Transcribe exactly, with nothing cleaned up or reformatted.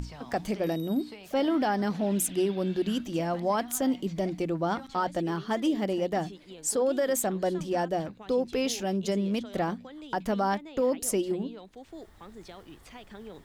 ಕಥೆಗಳನ್ನು ಫೆಲುಡಾನ ಹೋಮ್ಸ್‌ಗೆ ಒಂದು ರೀತಿಯ ವಾಟ್ಸನ್ ಇದ್ದಂತಿರುವ ಆತನ ಹದಿಹರೆಯದ ಸೋದರ ಸಂಬಂಧಿಯಾದ ತೋಪೇಶ್ ರಂಜನ್ ಮಿತ್ರ ಅಥವಾ ಟೋಪ್ಸೆಯು